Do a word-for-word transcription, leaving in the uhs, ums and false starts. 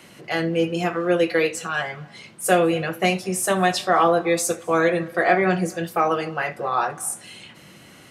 and made me have a really great time. So, you know, thank you so much for all of your support and for everyone who's been following my blogs.